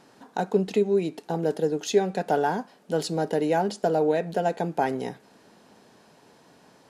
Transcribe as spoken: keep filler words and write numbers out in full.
Ha contribuït amb la traducció en català dels materials de la web de la campanya.